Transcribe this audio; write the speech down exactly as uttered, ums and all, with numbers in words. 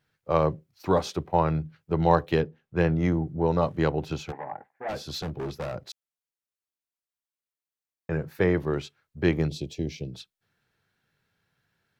uh, thrust upon the market, then you will not be able to survive. Right. It's as simple as that. And it favors big institutions.